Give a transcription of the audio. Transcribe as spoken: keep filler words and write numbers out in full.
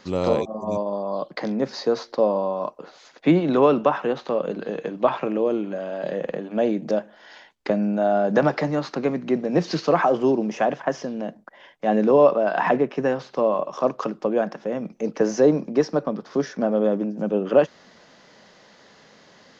لا. اسطى كان نفسي يا اسطى في اللي هو البحر يا اسطى، ال- البحر اللي هو ال- الميت ده. كان ده مكان يا اسطى جامد جدا، نفسي الصراحه ازوره. مش عارف، حاسس ان يعني اللي هو حاجه كده يا اسطى خارقه للطبيعه. انت فاهم انت ازاي جسمك ما بتفوش، ما, ما, ما ما بيغرقش